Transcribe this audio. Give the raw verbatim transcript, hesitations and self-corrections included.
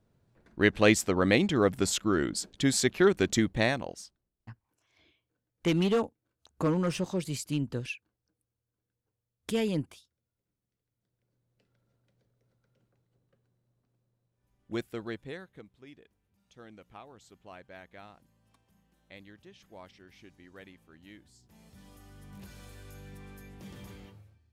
Replace the remainder of the screws to secure the two panels. Te miro con unos ojos distintos. ¿Qué hay en ti? With the repair completed, turn the power supply back on, and your dishwasher should be ready for use.